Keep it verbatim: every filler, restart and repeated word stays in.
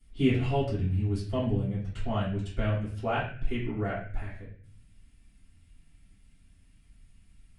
He had halted and he was fumbling at the twine which bound the flat paper-wrapped packet.